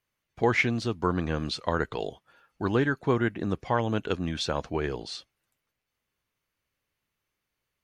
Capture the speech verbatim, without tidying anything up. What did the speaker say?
Portions of Birmingham's article were later quoted in the Parliament of New South Wales.